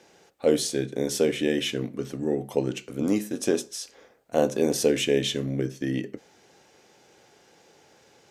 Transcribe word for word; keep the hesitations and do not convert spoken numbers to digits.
hosted in association with the Royal College of Anaesthetists and in association with the